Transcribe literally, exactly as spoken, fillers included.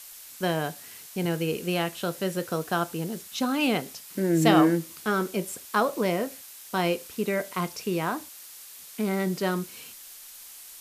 the, you know, the, the actual physical copy, and it's giant. Mm-hmm. So um, it's Outlive by Peter Attia. And um,